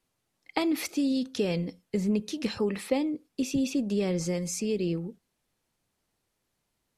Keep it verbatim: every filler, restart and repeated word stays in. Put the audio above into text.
Anfet-iyi kan, d nekk i yeḥulfan i tyita i d-yerzan s iri-w.